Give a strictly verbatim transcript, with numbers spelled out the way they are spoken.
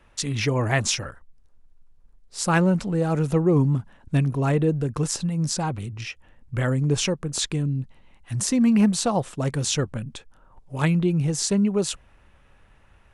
is your answer." Silently out of the room then glided the glistening savage, bearing the serpent skin, and seeming himself like a serpent, winding his sinuous